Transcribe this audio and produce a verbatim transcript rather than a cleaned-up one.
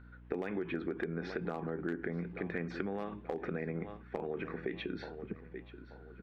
The languages within the Siddharma grouping contain similar, alternating phonological features.